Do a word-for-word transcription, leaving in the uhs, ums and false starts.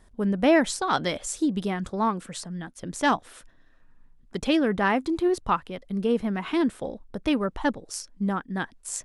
When the bear saw this, he began to long for some nuts himself. The tailor dived into his pocket and gave him a handful, but they were pebbles, not nuts.